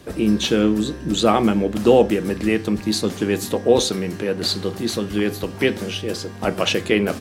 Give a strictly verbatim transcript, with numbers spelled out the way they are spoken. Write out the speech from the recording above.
In če vzamem obdobje med letom tisoč devetsto oseminpetdeset do tisoč devetsto petinšestdeset ali pa še kaj naprej,